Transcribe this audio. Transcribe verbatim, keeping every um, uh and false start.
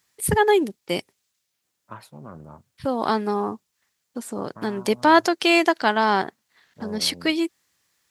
スがないんだって。あ、そうなんだ。そう、あの、そうそう、あの、デパート系だから、あの、祝日